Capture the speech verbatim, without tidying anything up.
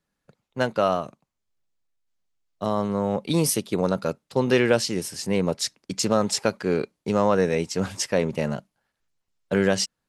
なんか、あの、隕石もなんか飛んでるらしいですしね、今ち、一番近く、今までで一番近いみたいな、あるらしい。